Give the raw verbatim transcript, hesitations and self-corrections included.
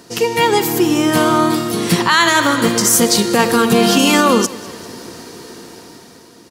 You can really feel I never meant to set you back on your heels.